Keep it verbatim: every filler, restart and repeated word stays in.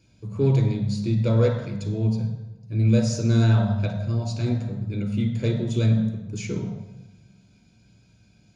Accordingly, we steered directly towards it, and in less than an hour had cast anchor within a few cables' length of the shore.